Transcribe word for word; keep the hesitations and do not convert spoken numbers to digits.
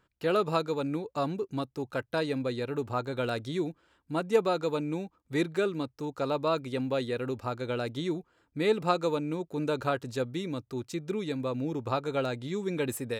ಕೆಳಭಾಗವನ್ನು ಅಂಬ್ ಮತ್ತು ಕಟ್ಟ ಎಂಬ ಎರಡು ಭಾಗಗಳಾಗಿಯೂ, ಮಧ್ಯಭಾಗವನ್ನು ವಿರ್ಗಲ್ ಮತ್ತು ಕಲಬಾಗ್ ಎಂಬ ಎರಡು ಭಾಗಗಳಾಗಿಯೂ, ಮೇಲ್ಭಾಗವನ್ನು ಕುಂದಘಾಟ್ ಜಬ್ಬಿ ಮತ್ತು ಚಿದ್ರು ಎಂಬ ಮೂರು ಭಾಗಗಳಾಗಿಯೂ ವಿಂಗಡಿಸಿದೆ.